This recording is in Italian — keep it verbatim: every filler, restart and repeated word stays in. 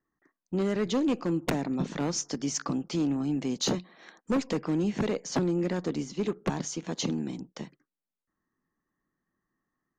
Nelle regioni con permafrost discontinuo, invece, molte conifere sono in grado di svilupparsi facilmente.